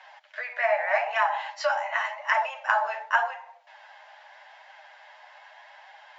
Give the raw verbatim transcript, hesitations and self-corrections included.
Prepare, right? Yeah. So I, I, I mean, I would, I would